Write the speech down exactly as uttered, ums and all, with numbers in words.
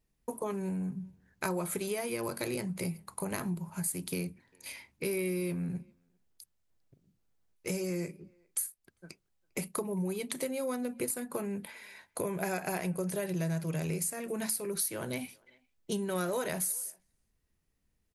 con agua fría y agua caliente, con ambos. Así que eh, eh, es como muy entretenido cuando empiezan con, con- a, a encontrar en la naturaleza algunas soluciones innovadoras.